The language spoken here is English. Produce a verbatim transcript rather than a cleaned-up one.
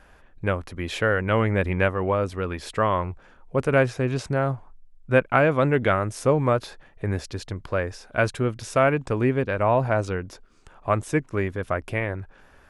No, to be sure, knowing that he never was really strong, what did I say just now? That I have undergone so much in this distant place as to have decided to leave it at all hazards, on sick leave if I can.